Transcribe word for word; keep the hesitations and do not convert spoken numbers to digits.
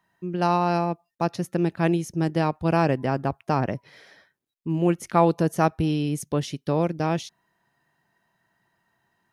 la aceste mecanisme de apărare, de adaptare. Mulți caută țapii spășitori, da?